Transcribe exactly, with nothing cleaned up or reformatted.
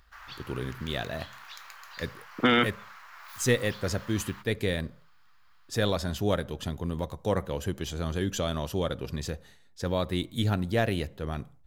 kun tuli nyt mieleen. Et, mm. et se, että sä pystyt tekemään sellaisen suorituksen, kun nyt vaikka korkeushypyssä se on se yksi ainoa suoritus, niin se, se vaatii ihan järjettömän